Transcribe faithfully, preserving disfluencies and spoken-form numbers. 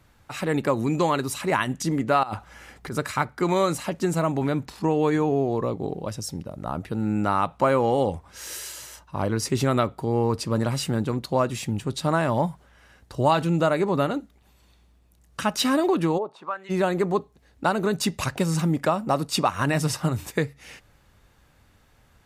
하려니까 운동 안 해도 살이 안 찝니다. 그래서 가끔은 살찐 사람 보면 부러워요라고 하셨습니다. 남편 나빠요. 아이를 셋이나 낳고 집안일 하시면 좀 도와주시면 좋잖아요. 도와준다라기보다는 같이 하는 거죠. 집안일이라는 게 뭐 나는 그런 집 밖에서 삽니까? 나도 집 안에서 사는데